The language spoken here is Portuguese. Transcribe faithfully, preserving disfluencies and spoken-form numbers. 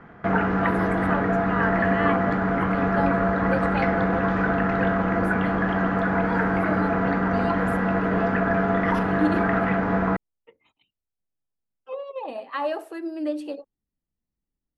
É, aí eu fui me dediquei.